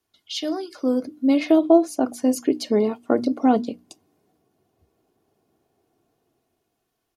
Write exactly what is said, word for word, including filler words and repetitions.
Should include measurable success criteria for the project.